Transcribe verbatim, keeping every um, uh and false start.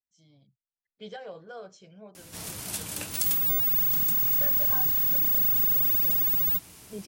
己比较有热情，或者是，但是他是你